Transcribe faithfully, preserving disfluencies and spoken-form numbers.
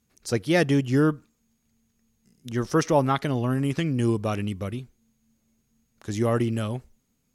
It's like, yeah, dude, you're, you're first of all not going to learn anything new about anybody because you already know.